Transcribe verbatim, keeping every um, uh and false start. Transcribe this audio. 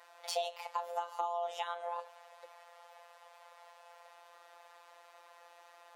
critique of the whole genre.